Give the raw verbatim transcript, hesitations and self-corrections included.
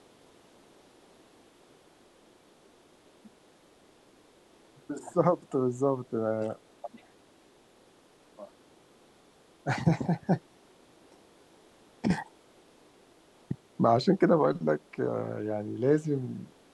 بالضبط، بالضبط آآ ما عشان كده باقول لك يعني لازم